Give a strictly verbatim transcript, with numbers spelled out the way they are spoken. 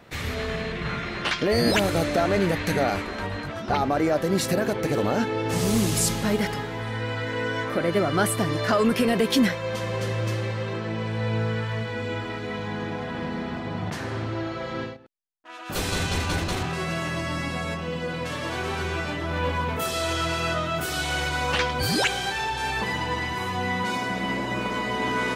レーダーがダメになったか。あまり当てにしてなかったけどな。任意失敗だと。これではマスターに顔向けができない。